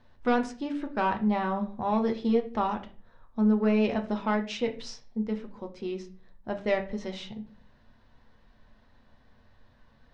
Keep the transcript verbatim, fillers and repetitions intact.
Vronsky forgot now all that he had thought on the way of the hardships and difficulties of their position.